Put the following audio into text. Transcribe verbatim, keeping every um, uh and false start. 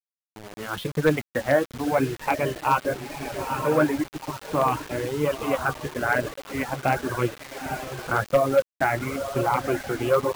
يعني عشان كده الاجتهاد هو الحاجة الأعدل، هو اللي بيدي فرصة حقيقية لأي حد في العالم، أي حد عايز يتغير، سواء بقى في التعليم، في العمل، في الرياضة،